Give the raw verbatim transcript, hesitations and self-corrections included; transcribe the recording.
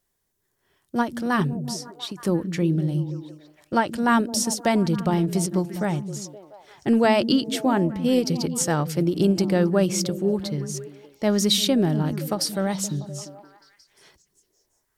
Like lamps, she thought dreamily, like lamps suspended by invisible threads, and where each one peered at itself in the indigo waste of waters, there was a shimmer like phosphorescence.